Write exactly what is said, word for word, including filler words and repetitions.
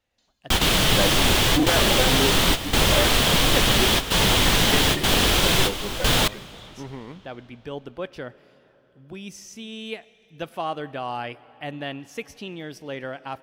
Mm-hmm. That would be Bill the Butcher. We see the father die, and then sixteen years later, after